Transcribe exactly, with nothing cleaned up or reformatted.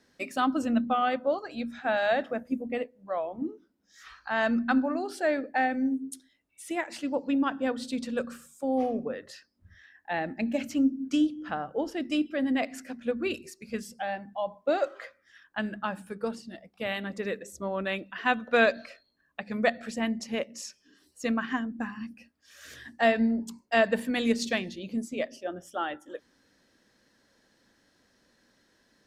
examples in the Bible that you've heard where people get it wrong. Um, and we'll also um, see actually what we might be able to do to look forward um, and getting deeper, also deeper in the next couple of weeks, because um, our book, and I've forgotten it again, I did it this morning, I have a book, I can represent it, it's in my handbag. Um, uh, The Familiar Stranger, you can see actually on the slides, it looks